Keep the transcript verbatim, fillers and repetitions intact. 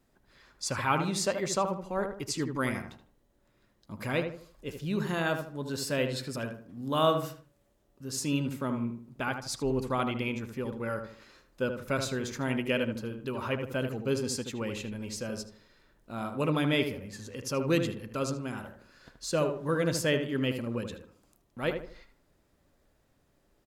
So how do you set yourself apart? It's your brand. Okay? If you have, we'll just say, just because I love the scene from Back to School with Rodney Dangerfield where the professor is trying to get him to do a hypothetical business situation, and he says, uh, what am I making? He says, it's a widget. It doesn't matter. So we're going to say that you're making a widget, right?